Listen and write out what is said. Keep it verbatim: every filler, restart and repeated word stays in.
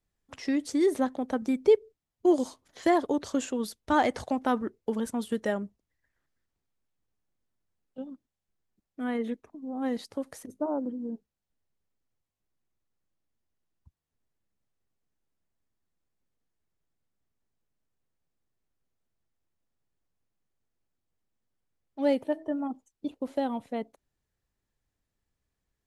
Tu utilises la comptabilité pour faire autre chose, pas être comptable au vrai sens du terme. Mm. Ouais, je, trouve- ouais, je trouve que c'est ça. le- Ouais, exactement. C'est ce qu'il faut faire en fait.